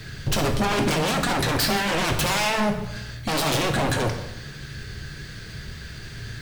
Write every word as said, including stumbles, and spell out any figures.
To the point that you can control what time is as you can control.